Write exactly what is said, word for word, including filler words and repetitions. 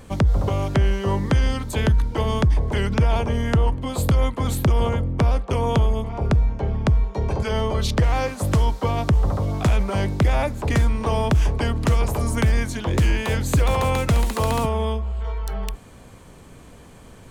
Ее мир тик-ток, ты для нее пустой-пустой поток. Девочка из толпа, она как в кино. Ты просто зритель, и ей все равно.